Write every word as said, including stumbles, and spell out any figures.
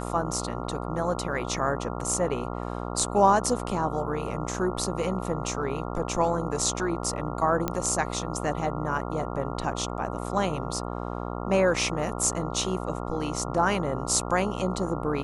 Funston took military charge of the city, squads of cavalry and troops of infantry patrolling the streets and guarding the sections that had not yet been touched by the flames. Mayor Schmitz and Chief of Police Dinan sprang into the breach